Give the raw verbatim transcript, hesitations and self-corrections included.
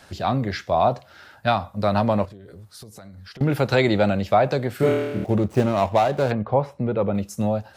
angespart. Ja, und dann haben wir noch die sozusagen Stümmelverträge, die werden dann nicht weitergeführt, die produzieren dann auch weiterhin, Kosten wird aber nichts neu.